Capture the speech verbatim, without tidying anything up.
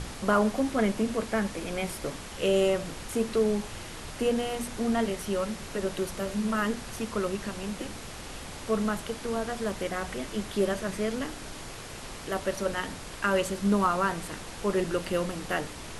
va un componente importante en esto. Eh, si tú tienes una lesión, pero tú estás mal psicológicamente, por más que tú hagas la terapia y quieras hacerla, la persona a veces no avanza por el bloqueo mental.